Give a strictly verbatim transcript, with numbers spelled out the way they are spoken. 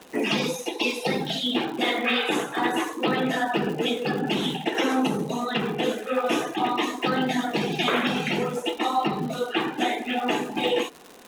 This is the key that makes us wind up with the beat. Come on, the girls all wind up and the boys all look but no they